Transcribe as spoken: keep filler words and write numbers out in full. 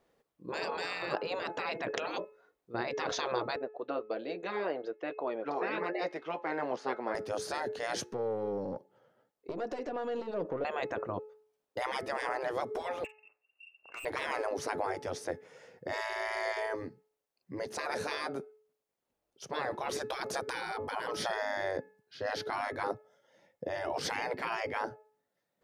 מה, מה, אם אתה היית קלופ, והיית עכשיו מאבד נקודות בליגה, אם זה טקו, אם הפסד? לא, אם אני הייתי קלופ, אין לי מושג מה הייתי עושה, כי יש פה... אם אתה היית מאמן ליברפול, אם היית קלופ? אם הייתי מאמן ליברפול, גם אין לי מושג מה הייתי עושה. מצד אחד, שמע, עם כל סיטואציית הבלם שיש כרגע, או שאין כרגע,